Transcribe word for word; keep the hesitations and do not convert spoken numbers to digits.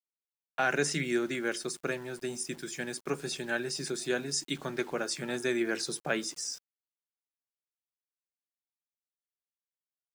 Ha recibido diversos premios de instituciones profesionales y sociales y condecoraciones de diversos países.